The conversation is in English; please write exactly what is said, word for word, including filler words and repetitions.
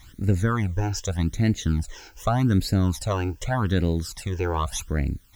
the very best of intentions, find themselves telling taradiddles to their offspring.